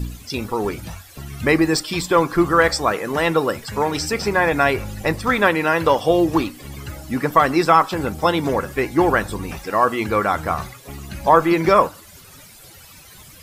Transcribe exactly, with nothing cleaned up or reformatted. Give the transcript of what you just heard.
team per week. Maybe this Keystone Cougar X Lite in Land O'Lakes for only sixty-nine dollars a night and three ninety-nine the whole week. You can find these options and plenty more to fit your rental needs at R V and go dot com. R V and Go.